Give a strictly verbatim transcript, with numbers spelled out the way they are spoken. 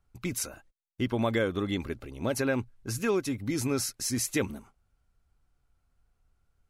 Pizza и помогаю другим предпринимателям сделать их бизнес системным.